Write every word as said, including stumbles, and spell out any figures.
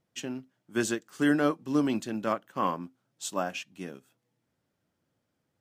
visit clearnote bloomington dot com slash give.